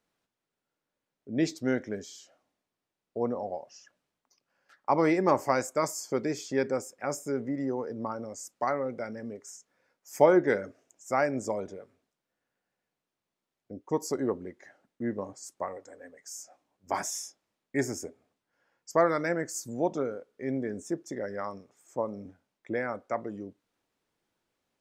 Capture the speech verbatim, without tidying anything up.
Nicht möglich ohne Orange. Aber wie immer, falls das für dich hier das erste Video in meiner Spiral Dynamics Folge sein sollte, ein kurzer Überblick über Spiral Dynamics. Was ist es denn? Spiral Dynamics wurde in den siebziger Jahren von Claire W.